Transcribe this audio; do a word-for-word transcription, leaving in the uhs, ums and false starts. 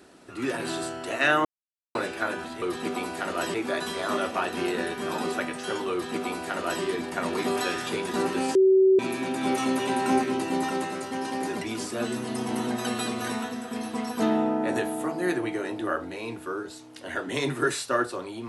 To do that, it's just down and kind of tremolo picking kind of idea. Take that down up idea, almost like a tremolo picking kind of idea, and kind of wait for those changes to the C, the B seven, and then from there, then we go into our main verse, and our main verse starts on E minor.